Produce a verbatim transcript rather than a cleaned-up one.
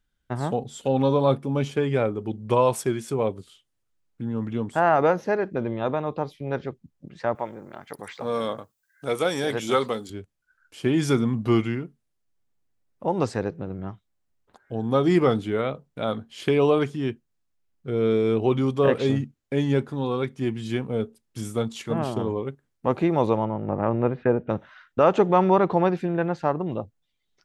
Aha. So- sonradan aklıma şey geldi. Bu Dağ serisi vardır. Bilmiyorum, biliyor musun? Ha, ben seyretmedim ya. Ben o tarz filmleri çok şey yapamıyorum ya. Çok hoşlanmıyorum yani. Ha. Neden ya? Seyretmek Güzel ist- bence. Şey izledim, Börü'yü. Onu da seyretmedim ya. Onlar iyi bence ya. Yani şey olarak iyi. Ee, Hollywood'a Action. en, en yakın olarak diyebileceğim, evet, bizden çıkan işler Ha. olarak. Bakayım o zaman onlara. Onları seyretmedim. Daha çok ben bu ara komedi filmlerine sardım da.